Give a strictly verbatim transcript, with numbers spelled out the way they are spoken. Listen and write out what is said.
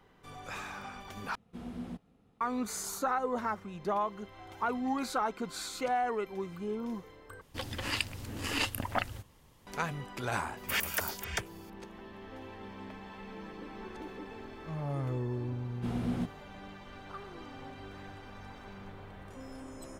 No. I'm so happy, dog. I wish I could share it with you. I'm glad you're happy. Oh.